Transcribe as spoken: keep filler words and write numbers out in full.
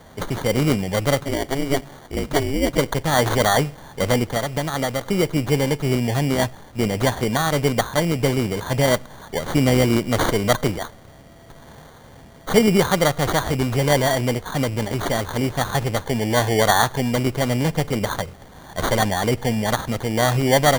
استثاري المبادرة الوطنية لتنمية القطاع الزراعي، وذلك ردا على بقية جلالته المهنئة بنجاح معرض البحرين الدولي للحدائق وفيما يلي نفس البقية. سيدي حضرة صاحب الجلالة الملك حمد بن عيسى الخليفة حفظكم الله ورعاكم ملك مملكة البحرين، السلام عليكم ورحمة الله وبركاته.